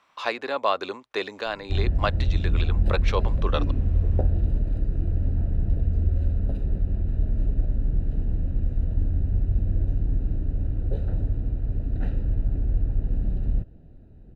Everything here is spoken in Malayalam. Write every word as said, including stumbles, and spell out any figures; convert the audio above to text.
ഹൈദരാബാദിലും തെലങ്കാനയിലെ മറ്റ് ജില്ലകളിലും പ്രക്ഷോഭം തുടർന്നു.